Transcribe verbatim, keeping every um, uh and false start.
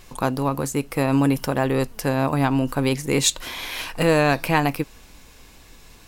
dolgozik monitor előtt, olyan munkavégzést kell neki